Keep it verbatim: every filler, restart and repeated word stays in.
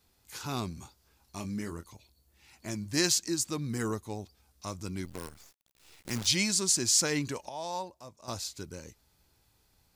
come a miracle. And this is the miracle of the new birth. And Jesus is saying to all of us today,